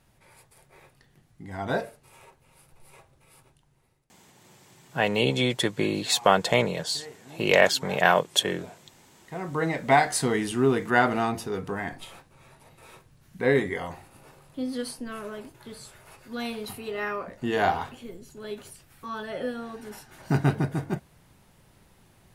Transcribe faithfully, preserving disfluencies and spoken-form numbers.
Got it? I need you to be spontaneous. He asked me out to... Kind of bring it back so he's really grabbing onto the branch. There you go. He's just not like just laying his feet out. Yeah. His legs on it. It'll just...